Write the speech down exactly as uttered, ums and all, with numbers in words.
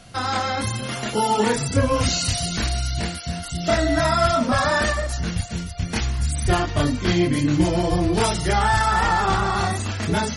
Oh Jesus, salamat sa pag-ibig mong wagas.